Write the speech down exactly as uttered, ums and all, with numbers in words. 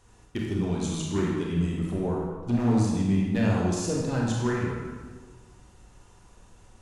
If the noise was great that he made before, the noise that he made now was ten times greater.